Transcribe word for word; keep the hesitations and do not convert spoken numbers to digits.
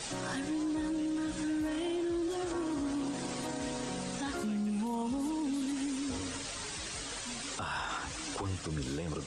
I remember the rain on the road that New Orleans. Ah, quanto mi lembro